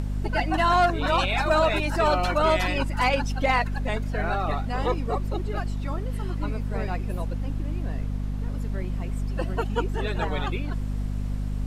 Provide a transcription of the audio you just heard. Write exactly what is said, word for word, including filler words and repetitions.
No, not twelve years old, twelve years age gap. Thanks very much. No, Rob, would you like to join us on the I'm afraid I cannot, but thank you anyway. That was a very hasty refusal. You don't know when it is.